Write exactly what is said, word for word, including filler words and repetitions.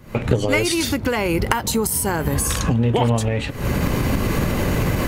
Lady of the Glade at your service. I need one on me.